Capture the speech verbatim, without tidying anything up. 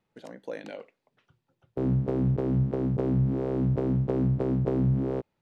every time we play a note.